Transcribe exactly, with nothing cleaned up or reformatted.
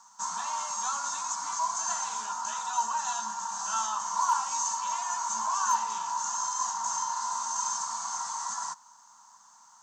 May go to these people today if they know when the price is right.